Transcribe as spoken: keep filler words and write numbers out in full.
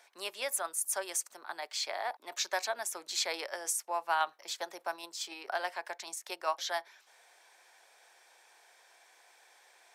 Nie wiedząc, co jest w tym aneksie, przytaczane są dzisiaj słowa świętej pamięci Lecha Kaczyńskiego, że